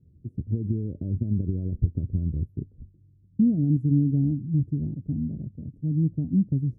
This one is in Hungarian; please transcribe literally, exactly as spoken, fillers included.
hogy az emberi alapokat rendezzük. Mi jellemzi még a motivált embereket? Vagy mik, a, mik az